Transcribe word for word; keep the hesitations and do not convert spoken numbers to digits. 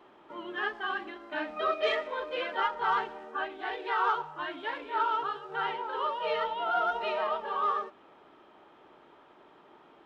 Ужасаюсь, как суки смутидотай, ай-яй-я, ай-яй-я, как суки смутидотай.